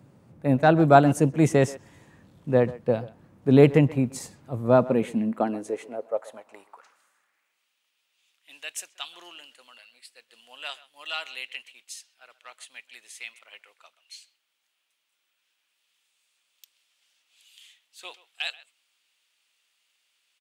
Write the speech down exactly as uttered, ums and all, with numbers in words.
The enthalpy balance simply says that uh, the latent heats of evaporation and condensation are approximately equal. And that's a thumb rule in thermodynamics, that the molar, molar latent heats are approximately the same for hydrocarbons. So, uh,